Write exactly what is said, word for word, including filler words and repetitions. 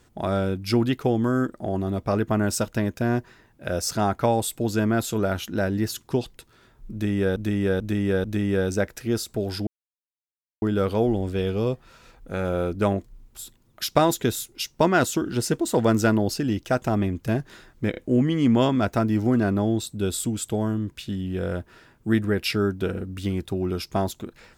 Euh, Jodie Comer, on en a parlé pendant un certain temps, euh, sera encore supposément sur la, la liste courte des, euh, des, euh, des, euh, des euh, actrices pour jouer le rôle, on verra. Euh, donc, je pense que je suis pas mal sûr, je ne sais pas si on va nous annoncer les quatre en même temps, mais au minimum, attendez-vous une annonce de Sue Storm puis euh, Reed Richards euh, bientôt. Là. Je pense que